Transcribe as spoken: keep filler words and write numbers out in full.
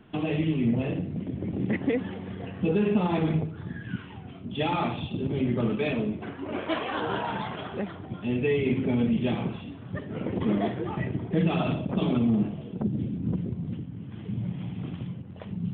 I usually win. So this time, Josh is going to be Brother Bailey, and Dave's going to be Josh. So here's how some of them went.